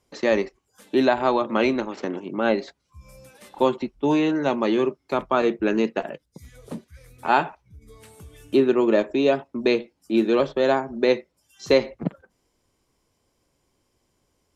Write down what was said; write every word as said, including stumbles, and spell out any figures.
glaciares y las aguas marinas, océanos y mares, constituyen la mayor capa del planeta. A. Hidrografía. B. Hidrosfera. B. C.